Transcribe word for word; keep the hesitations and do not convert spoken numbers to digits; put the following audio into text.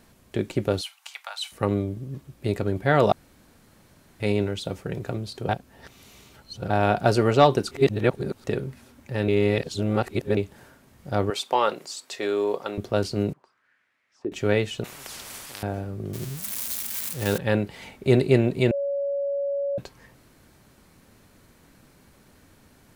to keep us keep us from becoming paralyzed. Pain or suffering comes to that. So, uh, as a result, it's addictive, and it's a uh, response to unpleasant situations. Um, and and in in in